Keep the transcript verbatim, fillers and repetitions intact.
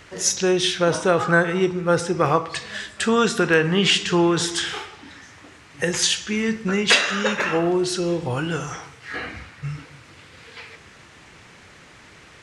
Letztlich, was du auf einer Ebene, was du überhaupt tust oder nicht tust, es spielt nicht die große Rolle.